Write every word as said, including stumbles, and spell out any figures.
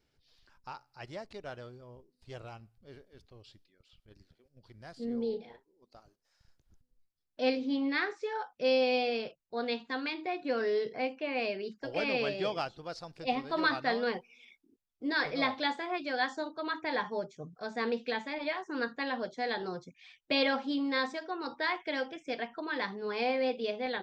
¿Allá a qué horario cierran estos sitios? ¿Un gimnasio Mira, o, o tal? el gimnasio, eh, honestamente, yo el, el que he O visto bueno, o el que yoga, tú vas a un centro es de como yoga, hasta el ¿no? nueve. No, ¿O las no? clases de yoga son como hasta las ocho. O sea, mis clases de yoga son hasta las ocho de la noche. Pero gimnasio como tal, creo que cierra es como a las nueve, diez de la